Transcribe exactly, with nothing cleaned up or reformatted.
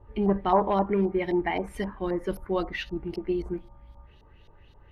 In der Bauordnung wären weiße Häuser vorgeschrieben gewesen.